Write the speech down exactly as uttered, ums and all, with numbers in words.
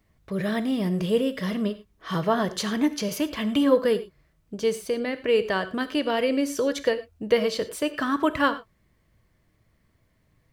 पुराने अंधेरे घर में हवा अचानक जैसे ठंडी हो गई, जिससे मैं प्रेतात्मा के बारे में सोचकर दहशत से काँप उठा।